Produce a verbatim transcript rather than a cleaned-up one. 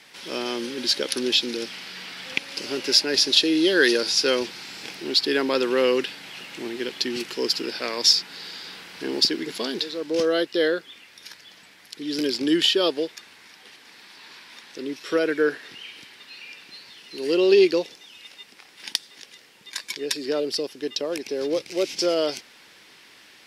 Um, we just got permission to, to hunt this nice and shady area, so I'm going to stay down by the road. I don't want to get up too close to the house, and we'll see what we can find. There's our boy right there, using his new shovel, the new Predator, the Little Eagle. I guess he's got himself a good target there. What what uh,